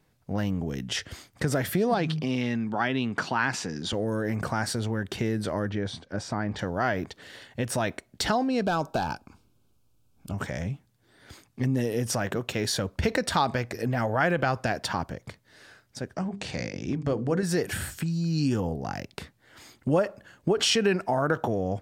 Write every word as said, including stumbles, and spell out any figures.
language, because I feel like mm-hmm. in writing classes or in classes where kids are just assigned to write, it's like, tell me about that. Okay. And then it's like, okay, so pick a topic and now write about that topic. It's like, okay, but what does it feel like? What what should an article